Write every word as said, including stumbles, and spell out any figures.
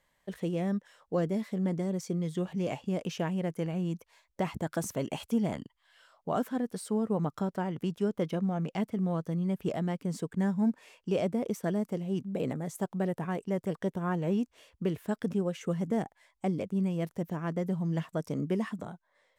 الخيام وداخل مدارس النزوح لإحياء شعيرة العيد تحت قصف الاحتلال. وأظهرت الصور ومقاطع الفيديو تجمع مئات المواطنين في أماكن سكناهم لأداء صلاة العيد، بينما استقبلت عائلات القطاع العيد بالفقد والشهداء الذين يرتفع عددهم لحظة بلحظة.